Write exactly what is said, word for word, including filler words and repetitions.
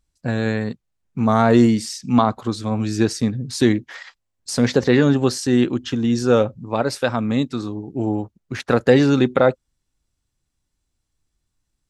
é, mais macros, vamos dizer assim, né? Ou seja, são estratégias onde você utiliza várias ferramentas, o, o, o estratégias ali para